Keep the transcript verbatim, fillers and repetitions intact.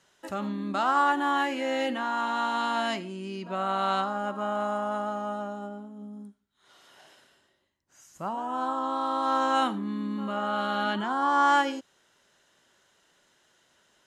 Fambanayena Baba. Fambanayena